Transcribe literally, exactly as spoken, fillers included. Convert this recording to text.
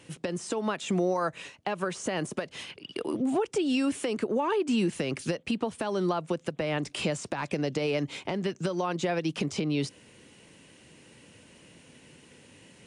been so much more ever since. But what do you think, why do you think that people fell in love with the band Kiss back in the day and, and the, the longevity continues?